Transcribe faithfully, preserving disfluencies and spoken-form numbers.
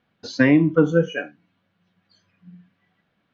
same position.